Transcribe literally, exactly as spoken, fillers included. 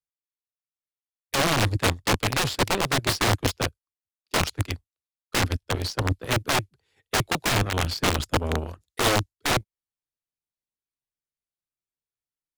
Ei ole mitään topea. Jossakin jotakin sähköistä jostakin kaivettavissa, mutta ei, ei, ei kukaan ala sellaista valvoa. Ei, ei